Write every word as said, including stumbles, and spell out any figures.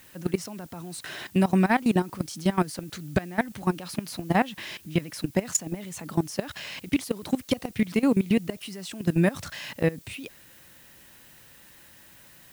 Adolescent d'apparence normale, il a un quotidien euh, somme toute banal pour un garçon de son âge. Il vit avec son père, sa mère et sa grande sœur. Et puis il se retrouve catapulté au milieu d'accusations de meurtre, euh, puis